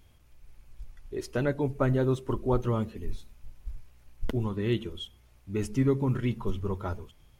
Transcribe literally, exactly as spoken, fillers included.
Están acompañados por cuatro ángeles, uno de ellos vestido con ricos brocados.